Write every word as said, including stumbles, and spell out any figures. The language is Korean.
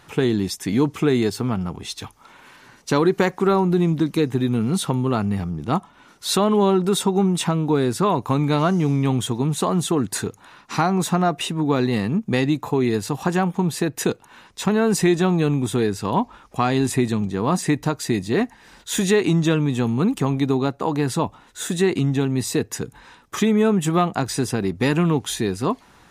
플레이리스트 요 플레이에서 만나보시죠. 자, 우리 백그라운드님들께 드리는 선물 안내합니다. 선월드 소금 창고에서 건강한 육룡소금 썬솔트, 항산화 피부관리엔 메디코이에서 화장품 세트, 천연세정연구소에서 과일세정제와 세탁세제, 수제인절미 전문 경기도가 떡에서 수제인절미 세트, 프리미엄 주방 액세서리 베르녹스에서